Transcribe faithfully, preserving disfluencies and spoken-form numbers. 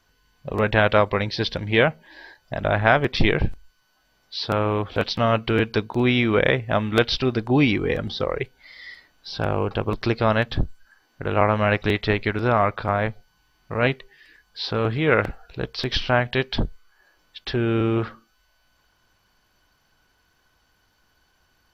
Red Hat operating system here, and I have it here. So let's not do it the G U I way. Um, let's do the G U I way. I'm sorry. So double click on it. It'll automatically take you to the archive. Right. So here, let's extract it to